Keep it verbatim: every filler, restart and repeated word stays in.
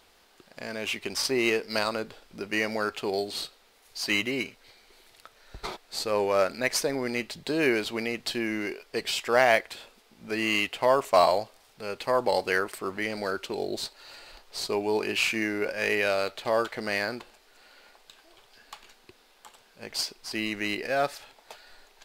And as you can see, it mounted the VMware Tools C D. So uh, next thing we need to do is we need to extract the tar file, the tarball there for VMware Tools. So we'll issue a uh, tar command, X Z V F,